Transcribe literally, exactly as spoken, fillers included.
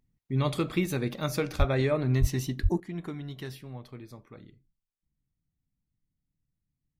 Une entreprise avec un seul travailleur ne nécessite aucune communication entre les employés.